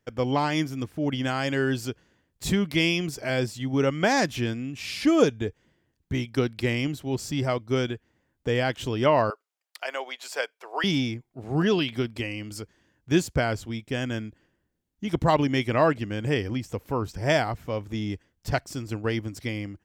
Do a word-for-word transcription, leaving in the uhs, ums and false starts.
the Lions and the forty-niners, two games, as you would imagine, should be good games. We'll see how good they actually are. I know we just had three really good games this past weekend, and you could probably make an argument, hey, at least the first half of the Texans and Ravens game